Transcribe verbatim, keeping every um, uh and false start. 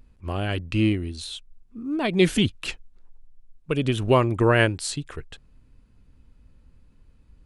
My idea is magnifique, but it is one grand secret.